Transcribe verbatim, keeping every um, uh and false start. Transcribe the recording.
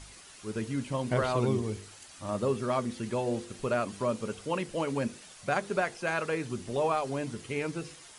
with a huge home crowd. Absolutely. And, uh, those are obviously goals to put out in front, but a twenty-point win. Back-to-back Saturdays with blowout wins of Kansas